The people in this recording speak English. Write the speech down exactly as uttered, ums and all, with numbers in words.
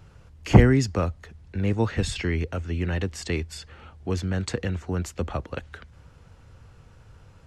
Carey's book, Naval History of the United States, was meant to influence the public.